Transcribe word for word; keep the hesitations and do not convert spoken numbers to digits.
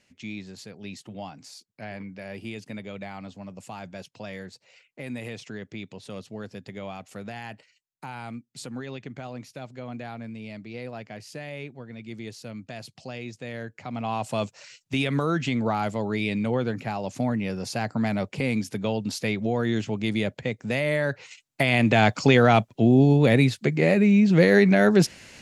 Jesus at least once. And uh, he is going to go down as one of the five best players in the history of people. So it's worth it to go out for that. Um, some really compelling stuff going down in the N B A. Like I say, we're going to give you some best plays there coming off of the emerging rivalry in Northern California, the Sacramento Kings, the Golden State Warriors. We'll give you a pick there and uh, clear up. Ooh, Eddie Spaghetti's very nervous.